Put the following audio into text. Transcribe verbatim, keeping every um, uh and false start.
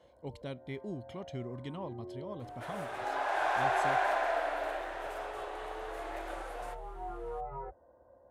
och där det är oklart hur originalmaterialet behandlas. Alltså